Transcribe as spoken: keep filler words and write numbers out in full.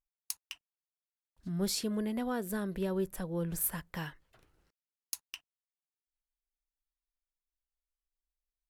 Muciĩ munene wa Zambia wĩtagwo Lusaka.